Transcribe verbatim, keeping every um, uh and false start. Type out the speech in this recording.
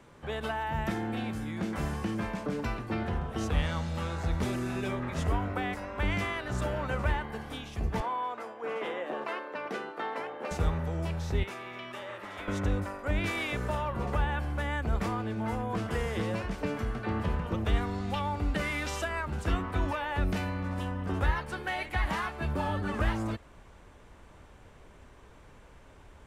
Bit like me and you. Sam was a good-looking, strong-backed man. It's only right that he should wanna win. Some folks say that he used to pray for a wife and a honeymoon list. But then one day Sam took a wife, about to make her happy for the rest of